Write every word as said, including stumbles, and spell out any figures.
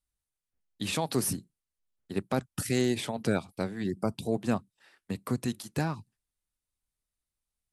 Il chante aussi. Il est pas très chanteur. T'as vu, il est pas trop bien. Mais côté guitare,